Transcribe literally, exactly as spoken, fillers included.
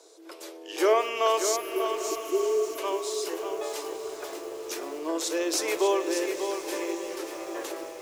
Yo no, yo no, no sé, yo no sé si volver.